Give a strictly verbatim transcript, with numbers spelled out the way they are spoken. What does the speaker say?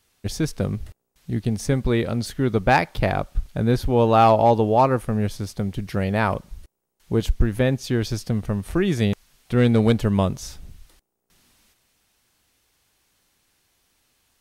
your system, you can simply unscrew the back cap, and this will allow all the water from your system to drain out, which prevents your system from freezing during the winter months.